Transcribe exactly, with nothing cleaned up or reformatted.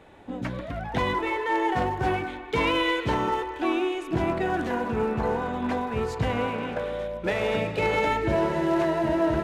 Make it love.